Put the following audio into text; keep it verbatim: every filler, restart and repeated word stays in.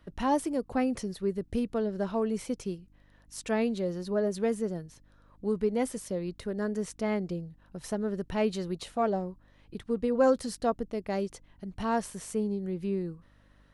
The passing acquaintance with the people of the holy city, strangers as well as residents, will be necessary to an understanding of some of the pages which follow. It will be well to stop at the gate and pass the scene in review.